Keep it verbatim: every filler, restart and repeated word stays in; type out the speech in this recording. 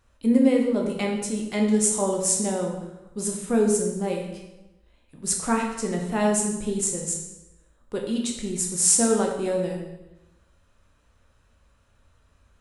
In the middle of the empty, endless hall of snow was a frozen lake. It was cracked in a thousand pieces, but each piece was so like the other